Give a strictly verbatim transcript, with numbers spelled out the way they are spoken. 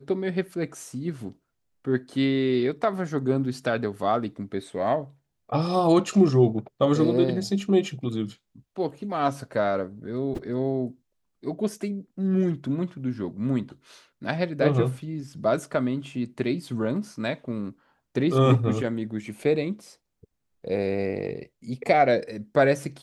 tô meio reflexivo, porque eu tava jogando Stardew Valley com o pessoal. Ah, ótimo jogo. Tava jogando ele É, recentemente, inclusive. pô, que massa, cara. Eu, eu, eu gostei muito, muito do jogo, muito. Na realidade, eu Aham, fiz basicamente três runs, né, com três grupos de aham. amigos diferentes. É, e, cara, é, parece que